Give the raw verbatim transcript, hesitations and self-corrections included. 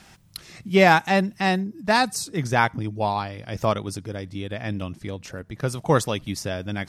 Yeah, and and that's exactly why I thought it was a good idea to end on Field Trip, because of course, like you said, the next